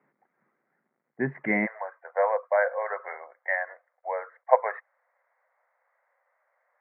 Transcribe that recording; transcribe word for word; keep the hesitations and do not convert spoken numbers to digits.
This game was developed by Odaboo and was published